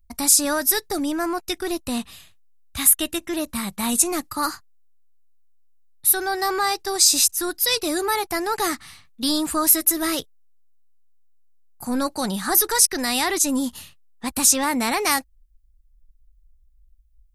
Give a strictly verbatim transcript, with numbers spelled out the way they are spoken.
私をずっと見守ってくれて、助けてくれた大事な子。その名前と資質を継いで生まれたのがリンフォースツワイ。この子に恥ずかしくない主に私はならな